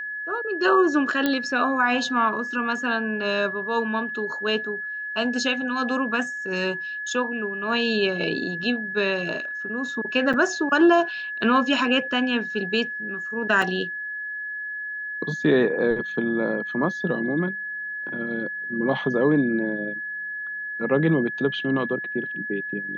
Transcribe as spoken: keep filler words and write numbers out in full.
هو متجوز ومخلف، سواء هو عايش مع أسرة مثلا، آه، باباه ومامته واخواته. هل انت شايف ان هو دوره بس آه، شغل، وان هو ي- يجيب آه، فلوس وكده بس، ولا ان هو في حاجات تانية في البيت مفروض عليه؟ بصي، آه، في ال- في مصر عموما، آه، الملاحظ قوي ان الراجل ما بيطلبش منه ادوار كتير في البيت يعني.